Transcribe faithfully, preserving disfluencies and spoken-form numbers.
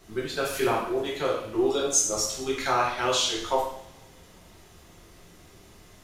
Münchner Philharmoniker Lorenz Nasturica Herschel-Koff